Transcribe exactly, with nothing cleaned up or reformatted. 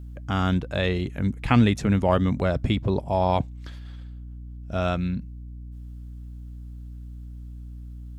and a um, can lead to an environment where people are um,